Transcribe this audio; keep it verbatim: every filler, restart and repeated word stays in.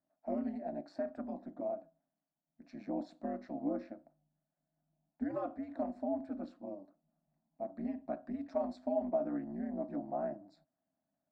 holy and acceptable to God, which is your spiritual worship. Do not be conformed to this world, but be, but be transformed by the renewing of your minds,